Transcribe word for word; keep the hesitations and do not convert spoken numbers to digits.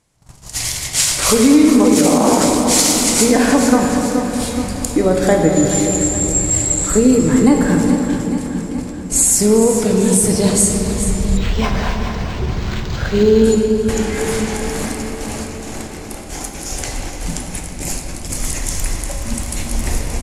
Primo, ja. Ja, komm. Übertreibe nicht. Prima, ne, komm. Super machst du das. Ja, komm. Prima.